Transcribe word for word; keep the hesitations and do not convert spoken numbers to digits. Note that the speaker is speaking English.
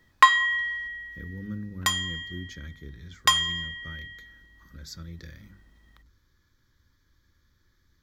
A woman wearing a blue jacket is riding a bike on a sunny day.